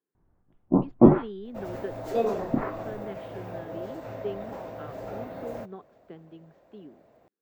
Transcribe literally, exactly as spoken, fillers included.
Mister Lee noted that internationally, things are also not standing still.